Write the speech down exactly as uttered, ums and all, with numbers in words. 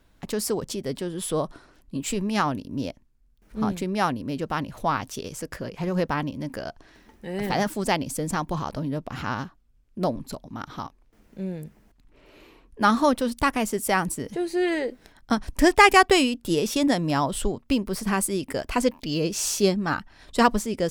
就是我记得就是说你去庙里面，好、嗯、去庙里面就帮你化解也是可以，他就会把你那个、嗯、反正附在你身上不好的东西就把它弄走嘛，哈，嗯，然后就是大概是这样子，就是嗯，可是大家对于碟仙的描述并不是它是一个，它是碟仙嘛，所以它不是一个